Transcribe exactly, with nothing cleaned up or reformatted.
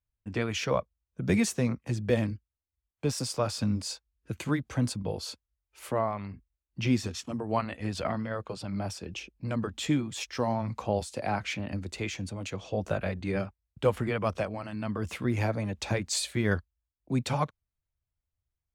the daily show up. The biggest thing has been business lessons, the three principles from Jesus. Number one is our miracles and message. Number two, strong calls to action and invitations. I want you to hold that idea. Don't forget about that one. And number three, having a tight sphere. We talked